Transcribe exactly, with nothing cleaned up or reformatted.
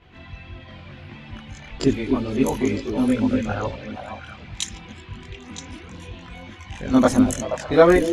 Que cuando digo que no vengo preparado, no pasa nada.